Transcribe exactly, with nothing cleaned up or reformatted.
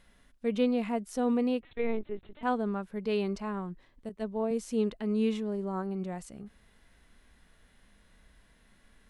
Virginia had so many experiences to tell them of her day in town that the boys seemed unusually long in dressing.